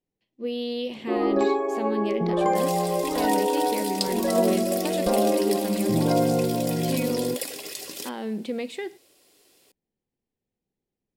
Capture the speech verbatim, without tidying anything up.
We had someone get in touch with us, so I thank you everyone. Always such a pleasure to hear from you. To, um, to make sure